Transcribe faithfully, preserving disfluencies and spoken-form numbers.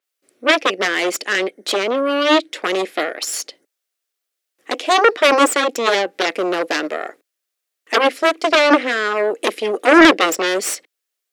recognized on January twenty-first. I came upon this idea back in November. I reflected on how, if you own a business,